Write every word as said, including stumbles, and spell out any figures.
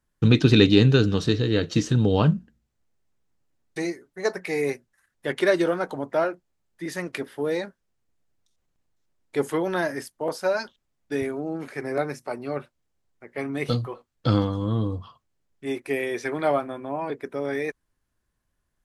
Son mitos y leyendas, no sé si allá existe el Moan. Sí, fíjate que, que aquí la Llorona como tal dicen que fue, que fue una esposa de un general español acá en Ah, México ah, y que según abandonó y que todo eso.